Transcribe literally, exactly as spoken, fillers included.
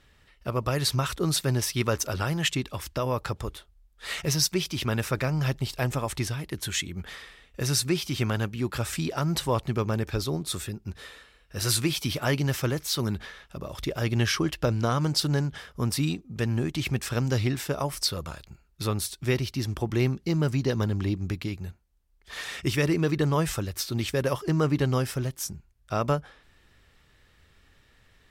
Aber beides macht uns, wenn es jeweils alleine steht, auf Dauer kaputt. Es ist wichtig, meine Vergangenheit nicht einfach auf die Seite zu schieben. Es ist wichtig, in meiner Biografie Antworten über meine Person zu finden. Es ist wichtig, eigene Verletzungen, aber auch die eigene Schuld beim Namen zu nennen und sie, wenn nötig, mit fremder Hilfe aufzuarbeiten. Sonst werde ich diesem Problem immer wieder in meinem Leben begegnen. Ich werde immer wieder neu verletzt und ich werde auch immer wieder neu verletzen. Aber